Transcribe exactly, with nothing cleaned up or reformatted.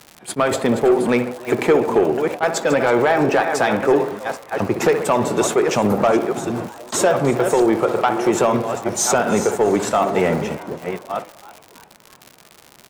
Most importantly, the kill cord. That's going to go round Jack's ankle and be clipped onto the switch on the boat, certainly before we put the batteries on and certainly before we start the engine.